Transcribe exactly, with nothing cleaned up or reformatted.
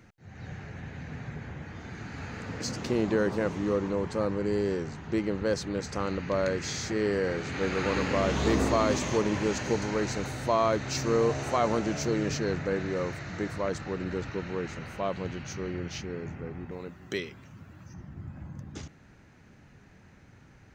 It's the King Derrick Hanford. You already know what time it is. Big investments, time to buy shares. Baby, we're going to buy Big Five Sporting Goods Corporation, five hundred trillion shares, baby, of Big Five Sporting Goods Corporation. five hundred trillion shares, baby. We're doing it big.